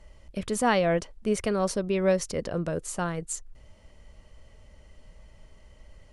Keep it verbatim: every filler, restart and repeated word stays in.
If desired, these can also be roasted on both sides.